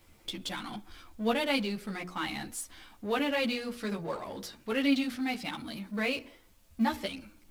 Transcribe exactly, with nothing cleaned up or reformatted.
YouTube channel? What did I do for my clients? What did I do for the world? What did I do for my family, right? Nothing.